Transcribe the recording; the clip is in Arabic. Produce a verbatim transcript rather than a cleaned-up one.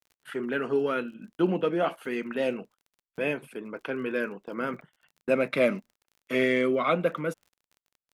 في ميلانو، هو الدومو ده بيقع في ميلانو، فاهم؟ في المكان ميلانو، تمام، ده مكانه. آآ وعندك مثلًا